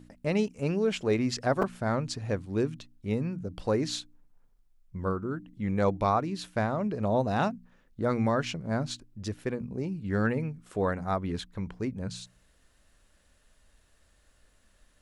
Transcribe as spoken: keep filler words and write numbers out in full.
any English ladies ever found to have lived in the place murdered? You know, bodies found and all that? Young Marsham asked, diffidently, yearning for an obvious completeness.